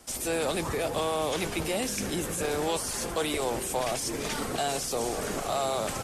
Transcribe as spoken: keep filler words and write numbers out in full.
The Olympi- uh, Olympic Games, it uh, was Rio for us, uh, so uh,